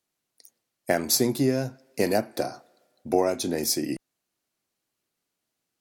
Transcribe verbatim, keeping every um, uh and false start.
Amsynkia inepta, Boraginaceae.